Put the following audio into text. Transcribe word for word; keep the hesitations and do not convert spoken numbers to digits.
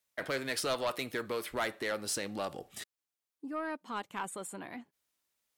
I play the next level. I think they're both right there on the same level. You're a podcast listener.